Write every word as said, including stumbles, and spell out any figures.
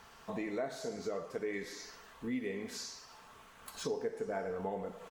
the lessons of today's readings, so we'll get to that in a moment.